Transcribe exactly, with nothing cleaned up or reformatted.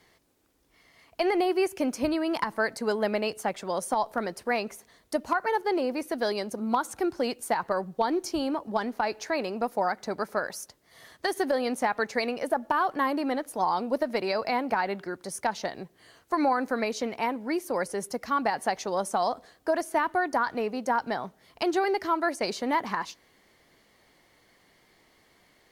In the Navy's continuing effort to eliminate sexual assault from its ranks, Department of the Navy civilians must complete SAPR One Team, One Fight training before October first. The civilian SAPR training is about ninety minutes long with a video and guided group discussion. For more information and resources to combat sexual assault, go to sapr dot navy dot mil and join the conversation at hashtag